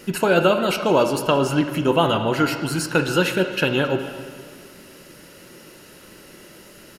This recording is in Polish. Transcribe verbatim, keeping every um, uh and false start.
I twoja dawna szkoła została zlikwidowana, możesz uzyskać zaświadczenie o